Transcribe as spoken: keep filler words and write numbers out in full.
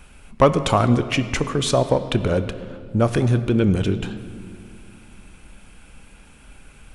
By the time that she took herself up to bed, nothing had been emitted.